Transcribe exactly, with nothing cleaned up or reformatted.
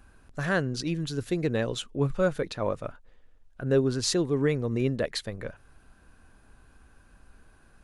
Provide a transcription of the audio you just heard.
The hands, even to the fingernails, were perfect, however, and there was a silver ring on the index finger.